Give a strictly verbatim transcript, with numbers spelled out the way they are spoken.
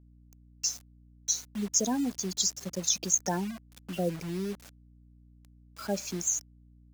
Ветеран Отечества Таджикистан Бабиев Хафиз.